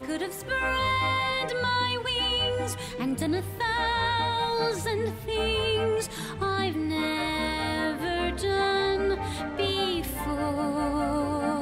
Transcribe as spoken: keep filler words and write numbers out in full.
could have spread my wings and done a thousand things I've never done before.